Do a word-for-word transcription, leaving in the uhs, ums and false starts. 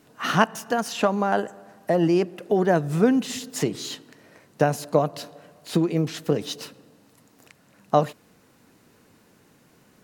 hat das schon mal erlebt oder wünscht sich, dass Gott zu ihm spricht. Auch